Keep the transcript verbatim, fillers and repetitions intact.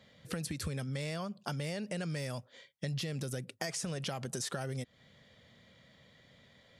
difference between a man, a man and a male, and Jim does an excellent job at describing it.